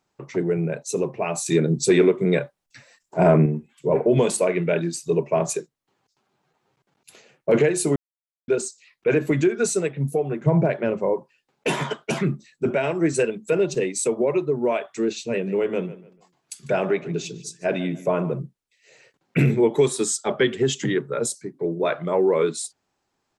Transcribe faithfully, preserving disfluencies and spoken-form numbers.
when that's a Laplacian. And so you're looking at, um, well, almost eigenvalues of the Laplacian. Okay, so we do this, but if we do this in a conformally compact manifold, the boundary's at infinity. So what are the right Dirichlet and Neumann boundary conditions? How do you find them? Well, of course, there's a big history of this. People like Melrose